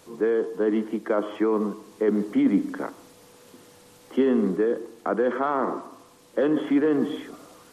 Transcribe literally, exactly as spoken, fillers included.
de verificación empírica tiende a dejar en silencio